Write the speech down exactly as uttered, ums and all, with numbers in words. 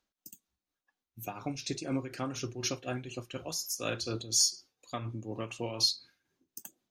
Warum steht die amerikanische Botschaft eigentlich auf der Ostseite des Brandenburger Tors?